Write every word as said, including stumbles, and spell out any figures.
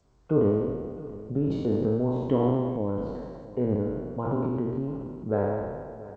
Today, beach is the most dominant force in Madhukitiki Valley.